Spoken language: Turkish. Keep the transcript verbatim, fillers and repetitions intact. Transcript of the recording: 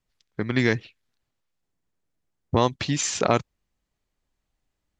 Family Guy. One Piece art